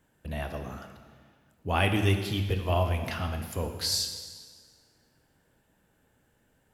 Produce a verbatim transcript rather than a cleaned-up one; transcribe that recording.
Benevolent. Why do they keep involving common folks?